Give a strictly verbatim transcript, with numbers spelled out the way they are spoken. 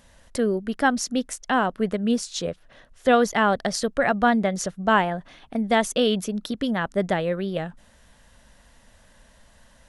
too becomes mixed up with the mischief, throws out a superabundance of bile, and thus aids in keeping up the diarrhea.